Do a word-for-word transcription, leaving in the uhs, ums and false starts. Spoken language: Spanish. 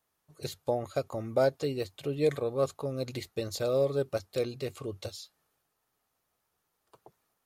Bob Esponja combate y destruye el robot con el dispensador de pastel de frutas.